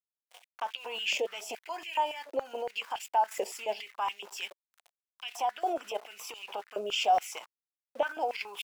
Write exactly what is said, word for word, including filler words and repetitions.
который еще до сих пор, вероятно, у многих остался в свежей памяти. Хотя дом, где пансион тот помещался, давно уже